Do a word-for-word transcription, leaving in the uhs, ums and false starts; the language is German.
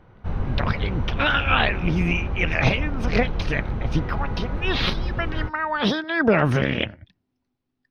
Doch egal, wie sie ihre Hälse reckten, sie konnte nicht über die Mauer hinübersehen.